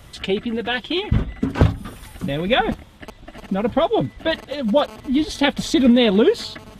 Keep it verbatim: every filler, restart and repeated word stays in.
Just keep in the back here. There we go. Not a problem. But uh, what, you just have to sit them there loose